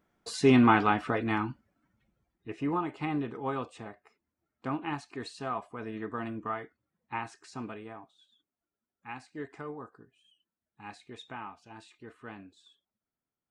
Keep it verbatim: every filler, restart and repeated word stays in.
See in my life right now. If you want a candid oil check, don't ask yourself whether you're burning bright. Ask somebody else. Ask your coworkers. Ask your spouse. Ask your friends.